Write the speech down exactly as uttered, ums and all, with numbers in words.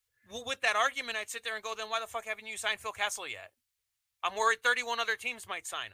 well, with that argument, I'd sit there and go, then why the fuck haven't you signed Phil Kessel yet? I'm worried thirty-one other teams might sign him.